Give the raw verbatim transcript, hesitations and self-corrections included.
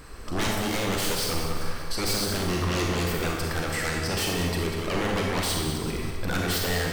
with the English system. So this is going to be a great way for them to kind of transition into it a little bit more smoothly and understand